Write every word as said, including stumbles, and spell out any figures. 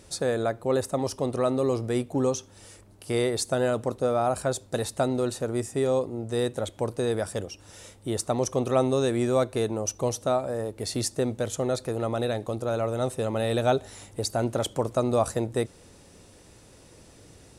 en la cual estamos controlando los vehículos que están en el aeropuerto de Barajas prestando el servicio de transporte de viajeros, y estamos controlando debido a que nos consta eh, que existen personas que de una manera en contra de la ordenanza y de una manera ilegal están transportando a gente.